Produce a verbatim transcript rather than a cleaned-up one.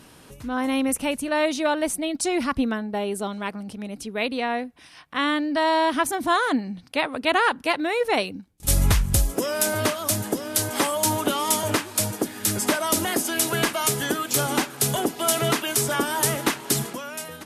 My name is Katie Loge. You are listening to Happy Mondays on Raglan Community Radio. And uh, have some fun. Get get up. Get moving. Well, hold on. Instead of messing with our future, open up inside.